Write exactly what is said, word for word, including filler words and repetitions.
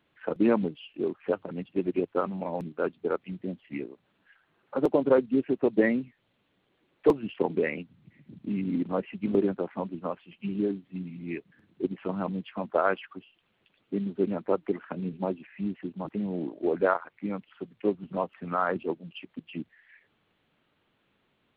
sabemos, eu certamente deveria estar numa unidade de terapia intensiva. Mas, ao contrário disso, eu estou bem, todos estão bem, e nós seguimos a orientação dos nossos guias, e eles são realmente fantásticos, têm nos orientado pelos caminhos mais difíceis, mantêm o olhar atento sobre todos os nossos sinais de algum tipo de